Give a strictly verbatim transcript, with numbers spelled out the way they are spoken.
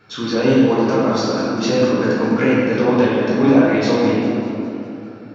Sul see e-poodi tagastada, kui selgub, et konkreetne toode mitte kuidagi ei sobi.